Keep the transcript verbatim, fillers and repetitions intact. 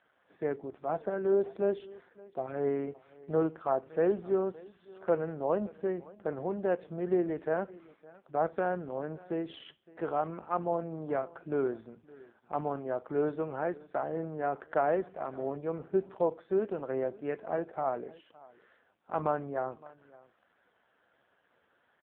sehr gut wasserlöslich. Bei null Grad Celsius können neunzig, können hundert Milliliter Wasser neunzig Gramm Ammoniak lösen. Ammoniaklösung heißt Salmiakgeist, Ammoniumhydroxid und reagiert alkalisch. Ammoniak